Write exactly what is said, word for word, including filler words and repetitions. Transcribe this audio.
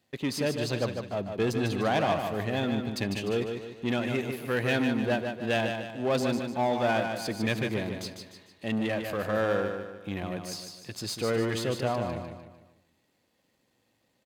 like you said, just like a, a business write-off for him, potentially. You know, he, for him, that that wasn't all that significant, and yet for her, you know, it's it's a story you're still telling.